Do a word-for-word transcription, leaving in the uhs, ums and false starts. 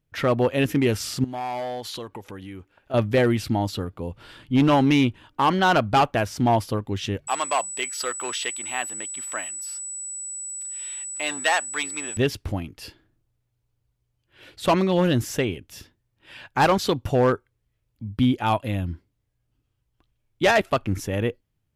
trouble, and it's going to be a small circle for you. A very small circle. You know me, I'm not about that small circle shit. I'm about big circles, shaking hands, and making friends. And that brings me to this point. So I'm going to go ahead and say it. I don't support B L M. Yeah, I fucking said it.